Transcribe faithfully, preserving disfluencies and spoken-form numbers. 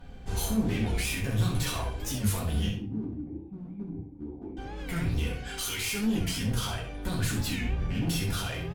互联网时代浪潮激发了业概念和商业平台、大数据、云平台、